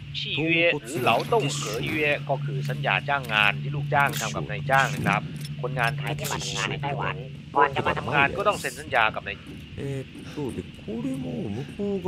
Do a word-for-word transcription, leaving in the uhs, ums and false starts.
契约หรือเหลาต้งเขย约ก็คือสัญญาจ้างงานที่ลูกจ้างทำกับนายจ้างนะครับคนงานไทยที่มาทำงานในไต้หวันก่อนจะมาทำงานก็ต้องเซ็นสัญญากับนาย